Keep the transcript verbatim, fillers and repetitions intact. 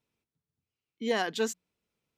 Yeah, just